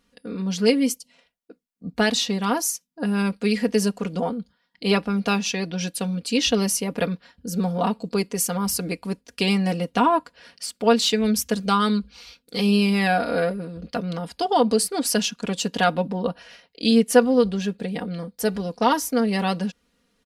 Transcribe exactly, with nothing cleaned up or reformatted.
можливість перший раз е, поїхати за кордон. І я пам'ятаю, що я дуже цьому тішилась, я прям змогла купити сама собі квитки на літак з Польщі в Амстердам, і е, там на автобус, ну все, що, коротше, треба було. І це було дуже приємно, це було класно, я рада,